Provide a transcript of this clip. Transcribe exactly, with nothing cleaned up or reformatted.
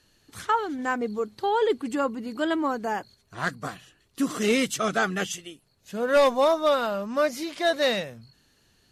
خوام نمی برد. طول کجا بودی گل مادر؟ اکبر تو هیچ آدم نشدی. چرا بابا؟ ما چی کردیم؟